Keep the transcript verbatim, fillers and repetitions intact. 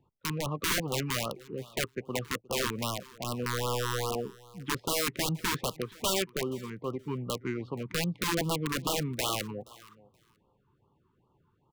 そんな方も今おっしゃってくださったような、あのー、女性研究者としてこういうのに取り組んだという、その研究をめぐるジェンダーの